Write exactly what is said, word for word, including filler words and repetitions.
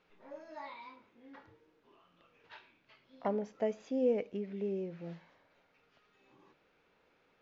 анастасия ивлеева